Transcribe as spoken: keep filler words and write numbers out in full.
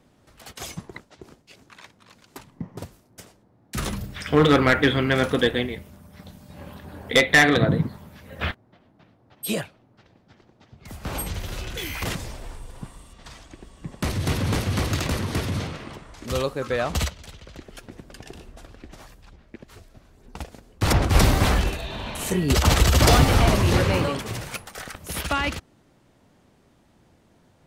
Hold कर Mattis, हमने मेरे को देखा ही नहीं। एक टैग लगा दे। Here. दो लोग पे आओ। Three. One enemy remaining. Spike.